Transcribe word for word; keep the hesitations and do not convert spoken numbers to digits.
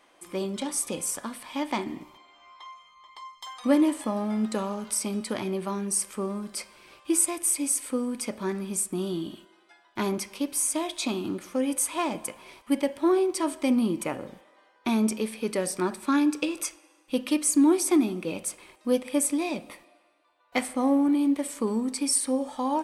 the injustice of heaven. When a worm darts into anyone's foot, he sets his foot upon his knee and keeps searching for its head with the point of the needle, and if he does not find it, he keeps moistening it with his lip. A thorn in the foot is so hard